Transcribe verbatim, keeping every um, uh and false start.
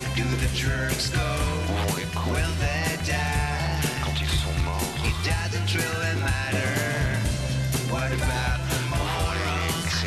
Do the jerks go? Will they die? Quand ils sont morts, it doesn't really matter. What about